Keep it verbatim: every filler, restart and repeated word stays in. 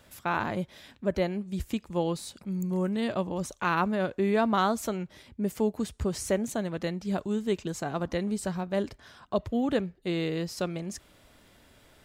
fra øh, hvordan vi fik vores munde og vores arme og ører, meget sådan med fokus på sanserne, hvordan de har udviklet sig, og hvordan vi så har valgt at bruge dem øh, som mennesker.